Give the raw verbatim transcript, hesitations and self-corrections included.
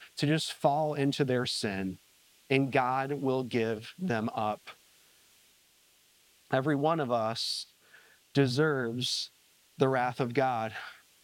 to just fall into their sin, and God will give them up. Every one of us deserves the wrath of God.